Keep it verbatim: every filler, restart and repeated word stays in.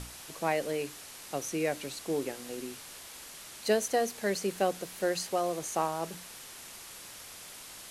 Quietly, "I'll see you after school, young lady." Just as Percy felt the first swell of a sob,